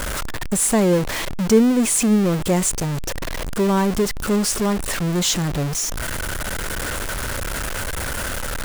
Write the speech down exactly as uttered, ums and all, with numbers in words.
A sail, dimly seen or guessed at, glided ghost-like through the shadows.